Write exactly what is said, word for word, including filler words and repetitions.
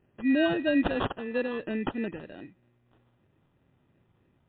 more than just a little intimidating.